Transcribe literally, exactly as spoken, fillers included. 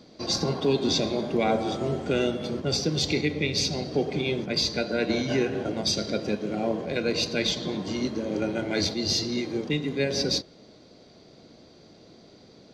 Estão todos amontoados num canto. Nós temos que repensar um pouquinho a escadaria da nossa catedral. Ela está escondida, ela não é mais visível. Tem diversas